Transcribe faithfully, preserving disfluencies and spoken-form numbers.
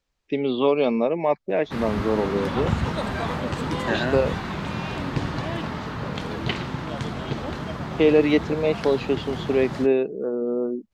gittiğimiz zor yanları maddi açıdan zor oluyordu. Aha. İşte şeyleri getirmeye çalışıyorsun sürekli.